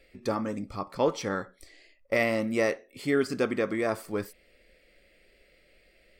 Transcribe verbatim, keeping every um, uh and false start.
dominating pop culture. And yet here's the W W F with